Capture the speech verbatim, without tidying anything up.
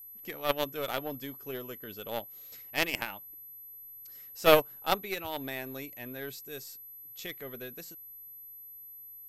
I won't do it. I won't do clear liquors at all. Anyhow, so I'm being all manly, and there's this chick over there. This is